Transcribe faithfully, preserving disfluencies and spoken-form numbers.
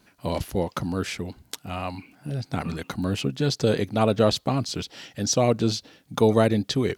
or for a commercial. Um, it's not really a commercial, just to acknowledge our sponsors. And so I'll just go right into it.